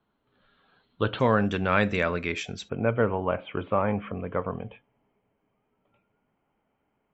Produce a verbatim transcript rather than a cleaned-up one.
Latourne denied the allegations but nevertheless resigned from the government.